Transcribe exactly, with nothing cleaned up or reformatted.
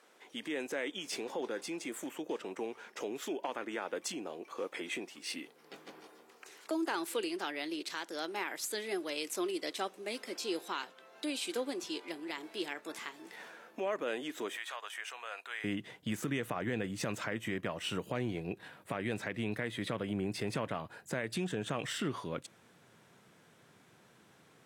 以便在疫情后的经济复苏过程中重塑澳大利亚的技能和培训体系。工党副领导人理查德·迈尔斯认为，总理的 JobMaker 计划对许多问题仍然避而不谈。墨尔本一所学校的学生们对以色列法院的一项裁决表示欢迎。法院裁定该学校的一名前校长在精神上适合